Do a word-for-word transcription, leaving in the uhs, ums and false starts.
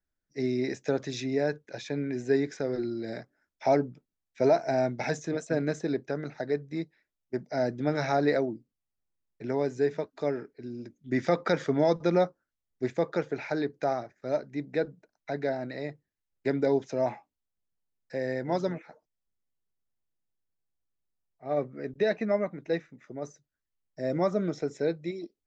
آآ استراتيجيات عشان إزاي يكسب الحرب، فلأ باحس مثلًا الناس اللي بتعمل الحاجات دي بيبقى دماغها عالي أوي، اللي هو إزاي يفكّر ال بيفكّر في معضلة ويفكّر في الحل بتاعها، فلأ دي بجد حاجة يعني إيه، جامدة أوي بصراحة. آآ معظم الح آه، ب دي أكيد عمرك ما تلاقيه ف في مصر. آآ معظم المسلسلات دي